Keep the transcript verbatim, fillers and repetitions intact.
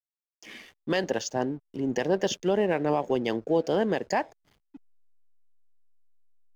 Mentrestant, l'Internet Explorer anava guanyant quota de mercat